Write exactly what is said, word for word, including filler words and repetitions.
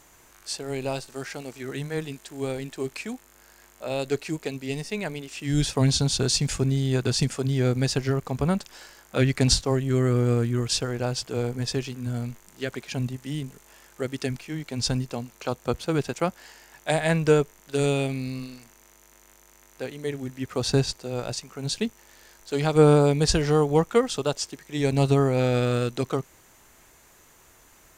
serialized version of your email into uh, into a queue. Uh, the queue can be anything. I mean, if you use, for instance, a Symfony, uh, the Symfony uh, Messenger component, uh, you can store your uh, your serialized uh, message in um, the application D B in RabbitMQ. You can send it on Cloud PubSub, et cetera. And uh, the um, the email will be processed uh, asynchronously. So you have a messenger worker. So that's typically another uh, Docker